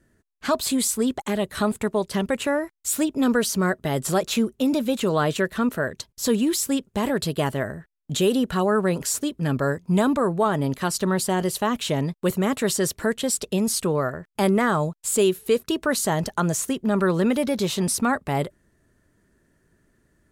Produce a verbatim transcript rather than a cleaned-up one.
Helps you sleep at a comfortable temperature? Sleep Number Smart Beds let you individualize your comfort so you sleep better together. J D Power ranks Sleep Number number one in customer satisfaction with mattresses purchased in-store. And now, save fifty percent on the Sleep Number Limited Edition Smart Bed